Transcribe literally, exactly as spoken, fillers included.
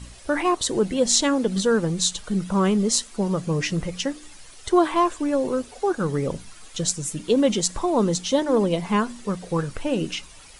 Perhaps it would be a sound observance to confine this form of motion picture to a half-reel or quarter reel, just as the Images poem is generally a half or quarter page.